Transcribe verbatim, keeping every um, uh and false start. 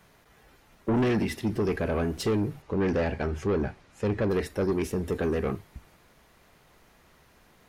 Une el distrito de Carabanchel con el de Arganzuela, cerca del Estadio Vicente Calderón.